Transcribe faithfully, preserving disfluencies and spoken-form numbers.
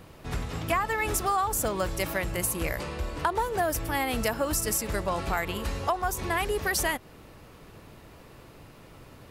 Gatherings will also look different this year. Among those planning to host a Super Bowl party, almost ninety percent